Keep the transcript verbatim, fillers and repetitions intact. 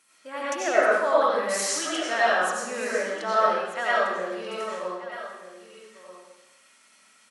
The idea of calling her sweet bells, Muriel and Dolly, felt beautiful.